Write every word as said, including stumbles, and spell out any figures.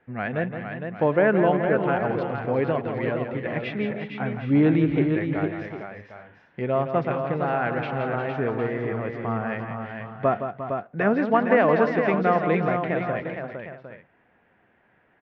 Right, and then, right, and then for a very long period of time, I was avoidant of the reality that actually I really hate that guy. You know, so I was like, okay lah, I rationalize it away, you know, it's fine. But but there was this one day I was just sitting down playing my cat, like,